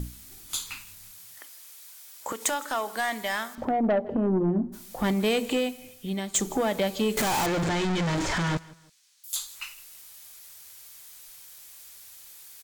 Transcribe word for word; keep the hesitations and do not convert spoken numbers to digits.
Kutoka Uganda kwenda Kenya kwa ndege inachukua dakika arobaini na tano.